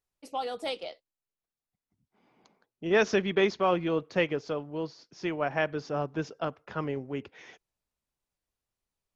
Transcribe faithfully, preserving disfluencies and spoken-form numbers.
baseball, you'll take it. Yes, if you baseball, you'll take it. So we'll see what happens uh, this upcoming week.